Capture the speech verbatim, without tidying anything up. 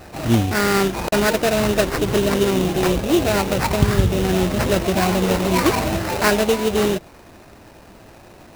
ప్రమాదకరమైన పరిస్థితుల్లోనే ఉంది ఇది. ఫస్ట్ టైం ఇది నా నోటీస్లోకి రావడం జరిగింది. ఆల్రెడీ ఇది